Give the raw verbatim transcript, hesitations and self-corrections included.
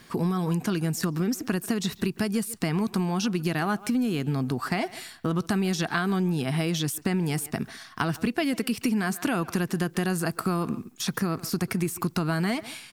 umelú inteligenciu, lebo viem si predstaviť, že v prípade spamu to môže byť relatívne jednoduché, lebo tam je, že áno, nie, hej, že spam, nespam. Ale v prípade takých tých nástrojov, ktoré teda teraz ako však sú také diskutované,